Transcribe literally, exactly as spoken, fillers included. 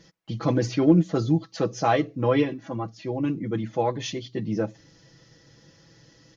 Die Kommission versucht zurzeit, neue Informationen über die Vorgeschichte dieser